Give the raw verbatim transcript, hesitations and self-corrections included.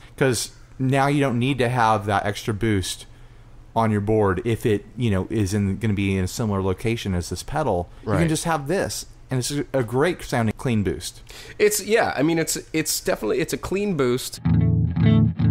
because now you don't need to have that extra boost on your board if it, you know, is in going to be in a similar location as this pedal. Right. You can just have this, and it's a great sounding clean boost. It's yeah, I mean it's it's definitely it's a clean boost.